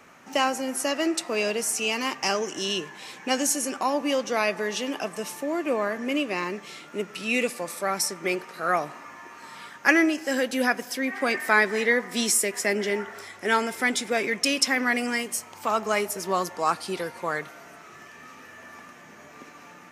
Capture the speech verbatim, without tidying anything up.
two thousand seven Toyota Sienna L E. Now this is an all-wheel drive version of the four-door minivan in a beautiful frosted mink pearl. Underneath the hood you have a three point five liter V six engine, and on the front you've got your daytime running lights, fog lights, as well as block heater cord.